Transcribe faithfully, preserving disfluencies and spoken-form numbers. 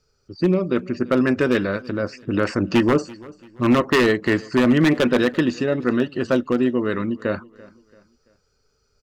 Sí, ¿no? De, principalmente de, la, de las, de las antiguas. Uno que, que sí, a mí me encantaría que le hicieran remake es al Código Verónica.